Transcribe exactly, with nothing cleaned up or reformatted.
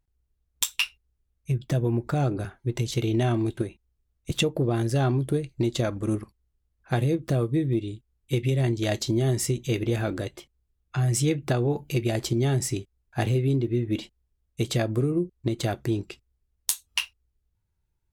Ebitabo mukaaga biteekyeraine aha mutwe. Ekyokubanza aha mutwe n'ekya bururu. Hariho ebitabo bibiri eby'erangi ya kinyaansi ebiri ahagati. Ahansi y'ebitabo ebya kinyaansi hariho ebindi bibiri, ekya bururu n'ekya pinki.